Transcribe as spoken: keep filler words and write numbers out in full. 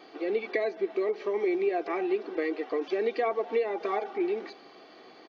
यानी कि cash withdrawal from any Aadhaar link bank account, यानी कि आप अपने आधार लिंक